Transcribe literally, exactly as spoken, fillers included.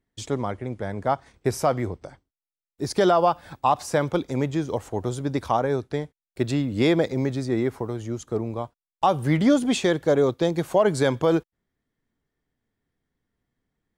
Digital marketing plan का हिस्सा भी होता है। इसके अलावा आप सैम्पल इमेजेस और फोटोज़ भी दिखा रहे होते हैं कि जी ये मैं इमेजेस या ये फ़ोटोज़ यूज़ करूँगा। आप वीडियोज़ भी शेयर कर रहे होते हैं कि फॉर एग्ज़ाम्पल